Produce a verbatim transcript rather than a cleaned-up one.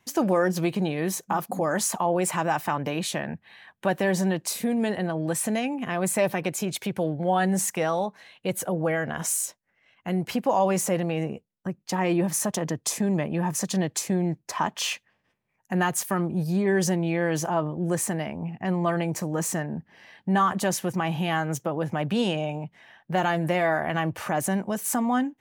the words we can use, of course, always have that foundation, but there's an attunement and a listening. I always say if I could teach people one skill, it's awareness. And people always say to me, like, Jaya, you have such an attunement. You have such an attuned touch. And that's from years and years of listening and learning to listen, not just with my hands, but with my being, that I'm there and I'm present with someone.